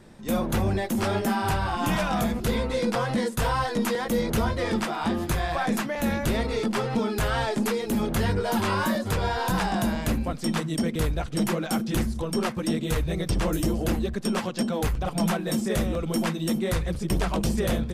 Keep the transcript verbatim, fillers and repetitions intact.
Yo, connect for life. Yeah, they gon' the style, yeah, they gon' the vibes, man. Yeah, they put more nice, me no take the eyes, man. Fancy lañuy bëggee ndax ñu doole artiste kon bu rappeur yéegee da ngeen ci boole yuuxu yëkkati loxo ca kaw ndax ma mal leen seen loolu mooy wane ni yëngeen M C bi taxaw ci seen